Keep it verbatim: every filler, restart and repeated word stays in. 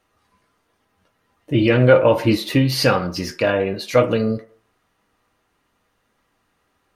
The younger of his two sons is gay and struggling.